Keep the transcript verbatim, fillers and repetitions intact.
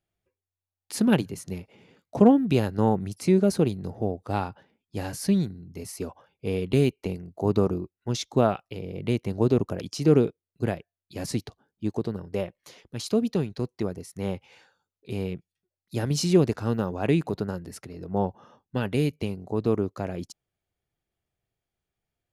つまりですね、コロンビアの密輸ガソリンの方が安いんですよ。えー、れいてんごドル、もしくは、えー、れいてんごドルからいちドルぐらい安いということなので、まあ、人々にとってはですね、えー闇市場で買うのは悪いことなんですけれども、まあ、れいてんごドルからいち